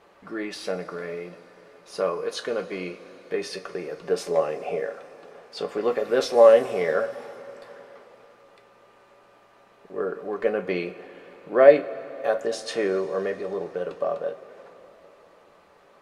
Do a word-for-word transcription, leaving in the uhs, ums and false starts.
degrees centigrade. So it's going to be basically at this line here. So if we look at this line here, we're, we're going to be right at this two, or maybe a little bit above it.